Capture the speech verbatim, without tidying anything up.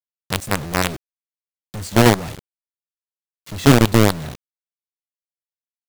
That's not right. That's your right. You shouldn't be doing that.